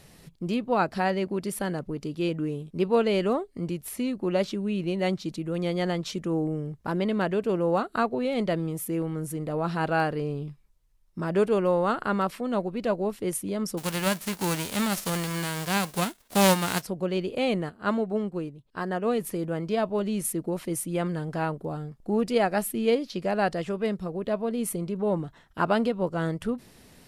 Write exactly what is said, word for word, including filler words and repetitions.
ndipo akhale kuti sanapwetekedwe. Ndipo lero ndi tsiku lachiwiri la mchitidwe onyanyala ntchitowu pamene madotolowa akuyenda m'misewu mzinda wa Harare. Madotolowa amafuna kupita ku ofesi ya mtsogoleri wa dzikoli Emmerson Mnangagwa, koma atsogoleri ena amubungweli analowetsedwa ndi apolisi ku ofesi ya Mnangagwa kuti akasiye chikalata chopempha kuti apolisi ndi boma apangepo kanthu